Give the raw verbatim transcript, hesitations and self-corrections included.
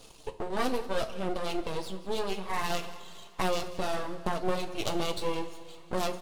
wonderful at handling those really high I S O, about noisy images, where I